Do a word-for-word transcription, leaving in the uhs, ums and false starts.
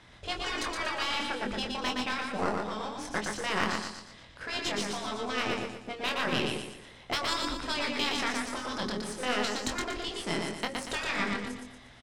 People are torn away from the people they care for, homes are smashed, creatures full of life and memories, and those who kill your gifts are swallowed and smashed and torn to pieces and starved.